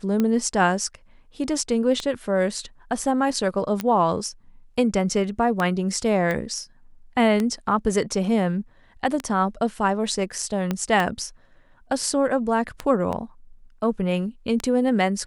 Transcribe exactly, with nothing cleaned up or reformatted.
luminous dusk, he distinguished at first a semicircle of walls, indented by winding stairs, and, opposite to him, at the top of five or six stone steps, a sort of black portal, opening into an immense